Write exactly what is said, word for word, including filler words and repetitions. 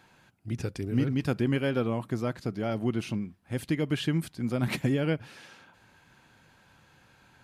Mithat Demirel. Mithat Demirel, der dann auch gesagt hat, ja, er wurde schon heftiger beschimpft in seiner Karriere.